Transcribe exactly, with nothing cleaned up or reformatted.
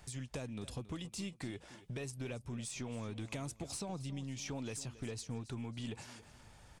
Résultat de notre politique, baisse de la pollution de quinze pour cent, diminution de la circulation automobile